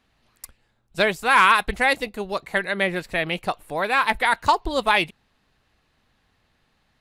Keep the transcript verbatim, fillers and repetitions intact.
There's that. I've been trying to think of what countermeasures can I make up for that. I've got a couple of ideas.